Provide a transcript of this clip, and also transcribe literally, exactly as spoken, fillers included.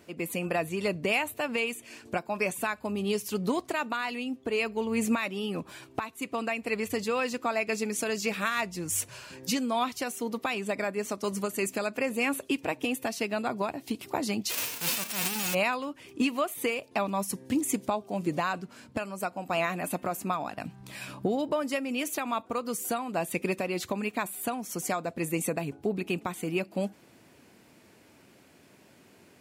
I B C em Brasília, desta vez para conversar com o ministro do Trabalho e Emprego, Luiz Marinho. Participam da entrevista de hoje colegas de emissoras de rádios de norte a sul do país. Agradeço a todos vocês pela presença e para quem está chegando agora, fique com a gente. Eu sou Karine Melo e você é o nosso principal convidado para nos acompanhar nessa próxima hora. O Bom Dia Ministro é uma produção da Secretaria de Comunicação Social da Presidência da República em parceria com